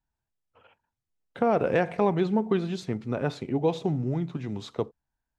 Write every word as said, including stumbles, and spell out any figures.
Cara, é aquela mesma coisa de sempre, né? É assim, eu gosto muito de música